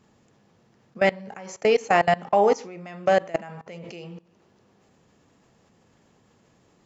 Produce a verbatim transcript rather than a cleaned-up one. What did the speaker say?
When I stay silent, always remember that I'm thinking.